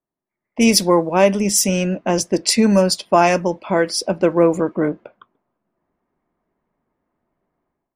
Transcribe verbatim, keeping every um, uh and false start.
These were widely seen as the two most viable parts of the rover group.